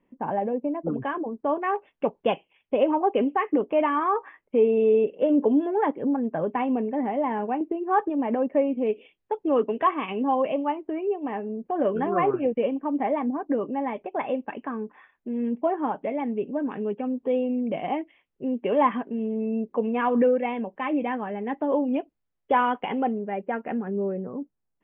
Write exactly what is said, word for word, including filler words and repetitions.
sợ là đôi khi nó cũng ừ. có một số nó trục trặc thì em không có kiểm soát được cái đó. Thì em cũng muốn là kiểu mình tự tay mình có thể là quán xuyến hết, nhưng mà đôi khi thì sức người cũng có hạn thôi. Em quán xuyến nhưng mà số lượng nó quá nhiều thì em không thể làm hết được, nên là chắc là em phải cần um, phối hợp để làm việc với mọi người trong team để um, kiểu là um, cùng nhau đưa ra một cái gì đó gọi là nó tối ưu nhất cho cả mình và cho cả mọi người nữa.